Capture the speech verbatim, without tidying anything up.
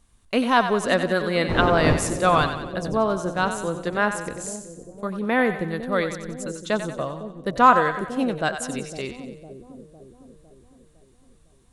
Ahab was evidently an ally of Sidon, as well as a vassal of Damascus, for he married the notorious Princess Jezebel, the daughter of the king of that city-state.